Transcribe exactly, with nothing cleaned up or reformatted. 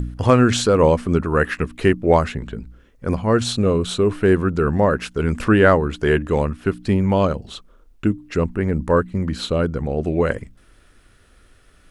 The hunters set off in the direction of Cape Washington, and the hard snow so favored their march that in three hours they had gone fifteen miles, Duke jumping and barking beside them all the way.